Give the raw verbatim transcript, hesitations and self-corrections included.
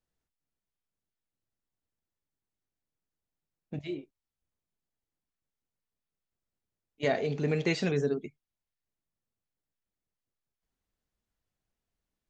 जी। या इम्प्लीमेंटेशन भी जरूरी।